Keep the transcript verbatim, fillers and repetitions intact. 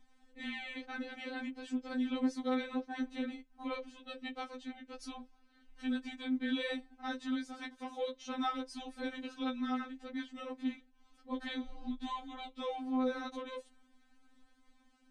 אני אני אני פשוט אני לא מסוגל ליהנות מהם כי אני כולה פשוט מת מפחד שהם ייפצעו. מבחינתי דמבלה עד שלא ישחק לפחות שנה רצוף, אין לי בכלל מה להתרגש ממנו כי אוקיי הוא טוב הוא לא טוב הוא הכל יופי.